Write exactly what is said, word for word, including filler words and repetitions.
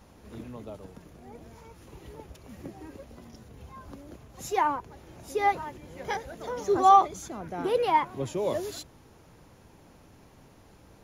いるのだろう。小小，它它叔叔，给你。我说。